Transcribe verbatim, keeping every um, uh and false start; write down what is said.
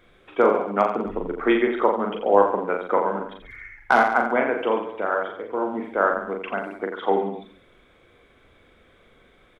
still have nothing from the previous government or from this government. Uh, and when it does start, if we're only starting with twenty-six homes,